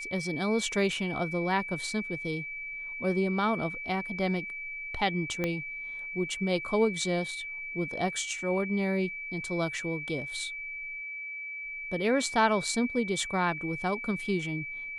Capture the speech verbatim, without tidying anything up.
act as an illustration of the lack of sympathy or the amount of academic pedantry which may coexist with extraordinary intellectual gifts. But Aristotle simply described without confusion